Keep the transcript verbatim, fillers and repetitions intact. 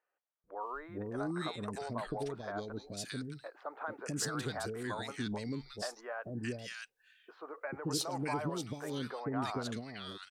worried, worried and uncomfortable, and uncomfortable about, about what was happening. happening. Sometimes at very happy moments, moments, and yet, and yet, so there, and there was no violent things going on.